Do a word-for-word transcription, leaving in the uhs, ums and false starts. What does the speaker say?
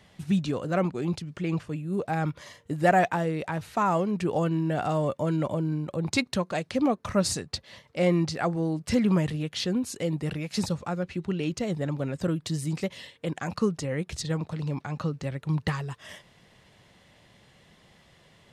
video that I'm going to be playing for you um, that I, I, I found on, uh, on on on TikTok. I came across it, and I will tell you my reactions and the reactions of other people later, and then I'm going to throw it to Zinhle and Uncle Derek. Today I'm calling him Uncle Derek Mdala.